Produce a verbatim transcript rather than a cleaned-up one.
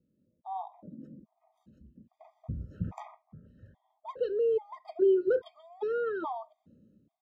Look at me. I mean, look at me now.